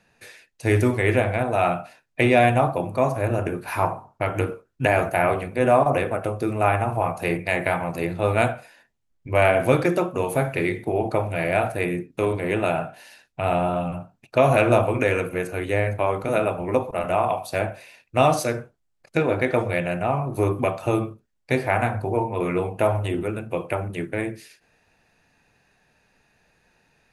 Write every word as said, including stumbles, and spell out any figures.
Thì tôi nghĩ rằng á, là a i nó cũng có thể là được học hoặc được đào tạo những cái đó để mà trong tương lai nó hoàn thiện, ngày càng hoàn thiện hơn á. Và với cái tốc độ phát triển của công nghệ á, thì tôi nghĩ là ờ, có thể là vấn đề là về thời gian thôi, có thể là một lúc nào đó ông sẽ nó sẽ tức là cái công nghệ này nó vượt bậc hơn cái khả năng của con người luôn trong nhiều cái lĩnh vực, trong nhiều cái